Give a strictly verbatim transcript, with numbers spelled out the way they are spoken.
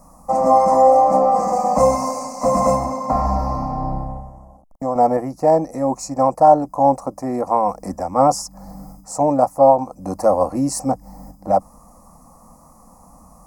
Américaine et occidentale contre Téhéran et Damas sont la forme de terrorisme la